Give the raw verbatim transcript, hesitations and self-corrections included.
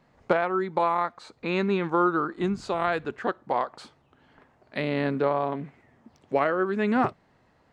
battery box and the inverter inside the truck box and um, wire everything up.